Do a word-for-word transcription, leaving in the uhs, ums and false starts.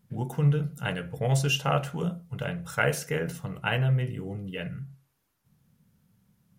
Urkunde eine Bronzestatue und ein Preisgeld von einer Million Yen.